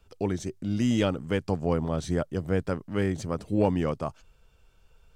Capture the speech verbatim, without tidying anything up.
olisi liian vetovoimaisia ja vetä, veisivät huomiota